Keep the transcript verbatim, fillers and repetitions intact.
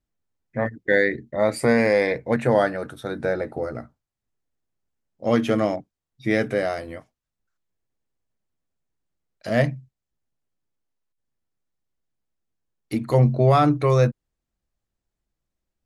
Ok, hace ocho años que tú saliste de la escuela. Ocho, no, siete años. ¿Eh? ¿Y con cuánto de